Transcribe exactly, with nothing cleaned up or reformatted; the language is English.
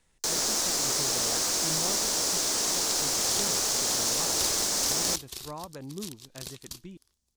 To throb and move as if it beat.